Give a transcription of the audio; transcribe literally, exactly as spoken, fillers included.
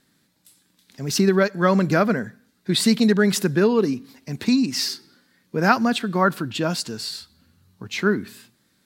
And we see the Roman governor who's seeking to bring stability and peace without much regard for justice or truth.